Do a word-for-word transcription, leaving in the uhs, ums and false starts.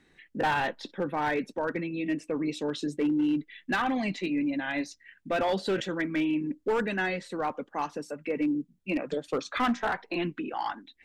that provides bargaining units the resources they need, not only to unionize, but also to remain organized throughout the process of getting, you know, their first contract and beyond.